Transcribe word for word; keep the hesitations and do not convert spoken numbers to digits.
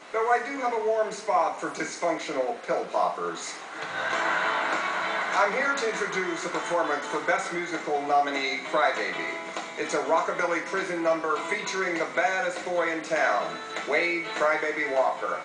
Though I do have a warm spot for dysfunctional pill poppers. I'm here to introduce a performance for Best Musical nominee, Crybaby. It's a rockabilly prison number featuring the baddest boy in town, Wade Crybaby Walker.